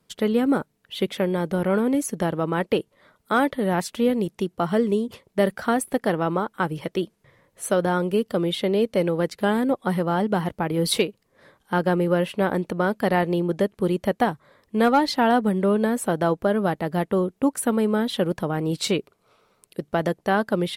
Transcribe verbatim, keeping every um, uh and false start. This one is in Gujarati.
ઓસ્ટ્રેલિયામાં શિક્ષણના ધોરણોને સુધારવા માટે આઠ રાષ્ટ્રીય નીતિ પહેલની દરખાસ્ત કરવામાં આવી હતી. સોદા અંગે કમિશને તેનો વચગાળાનો અહેવાલ બહાર પાડ્યો છે. આગામી વર્ષના અંતમાં કરારની મુદત પૂરી થતાં નવા શાળા ભંડોળના સોદા ઉપર વાટાઘાટો ટૂંક સમયમાં શરૂ થવાની છે. ઉત્પાદકતા કમિશન